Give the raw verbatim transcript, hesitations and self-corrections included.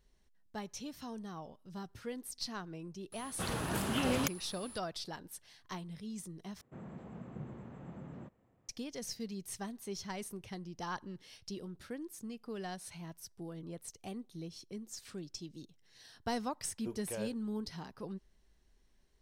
Bei T V Now war Prince Charming die erste Dating-Show Deutschlands. Ein Riesenerfolg. Geht es für die zwanzig heißen Kandidaten, die um Prinz Nicolas Herz buhlen, jetzt endlich ins Free T V. Bei Vox gibt okay. es jeden Montag um